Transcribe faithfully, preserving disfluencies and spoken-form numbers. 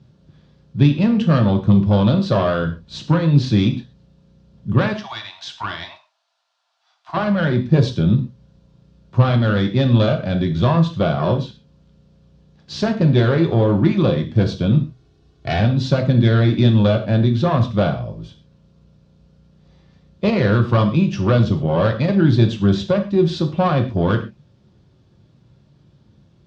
The internal components are spring seat, graduating spring, primary piston, primary inlet and exhaust valves, secondary or relay piston, and secondary inlet and exhaust valves. Air from each reservoir enters its respective supply port